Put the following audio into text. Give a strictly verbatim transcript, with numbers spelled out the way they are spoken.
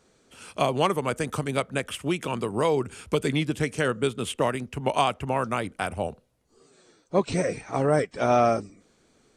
Uh, one of them, I think, coming up next week on the road, but they need to take care of business starting tom- uh, tomorrow night at home. Okay, all right. Uh,